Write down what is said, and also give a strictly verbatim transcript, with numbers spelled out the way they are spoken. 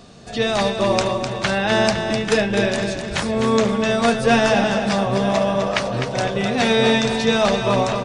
که آقا مهدی دلش خونه و تنها ولی حیف که آقا